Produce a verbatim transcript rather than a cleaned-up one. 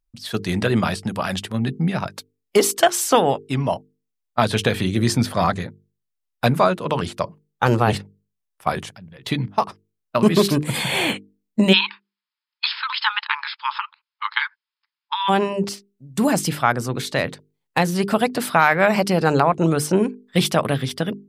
ist für den, der die meisten Übereinstimmungen mit mir hat. Ist das so? Immer. Also Steffi, Gewissensfrage. Anwalt oder Richter? Anwalt. Falsch, Anwältin. Ha, erwischt. Nee, ich fühle mich damit angesprochen. Okay. Und du hast die Frage so gestellt. Also die korrekte Frage hätte ja dann lauten müssen, Richter oder Richterin?